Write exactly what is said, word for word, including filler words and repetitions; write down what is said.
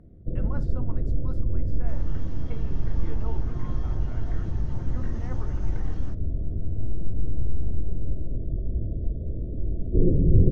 unless someone explicitly said, hey, you know, roofing contractor, you're never going to get it.